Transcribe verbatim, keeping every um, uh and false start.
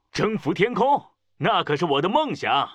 征服天空，那可是我的梦想。